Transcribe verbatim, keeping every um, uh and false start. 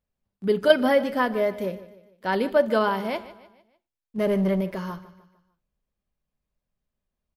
बिल्कुल भय दिखा गए थे, कालीपद गवाह है, नरेंद्र ने कहा।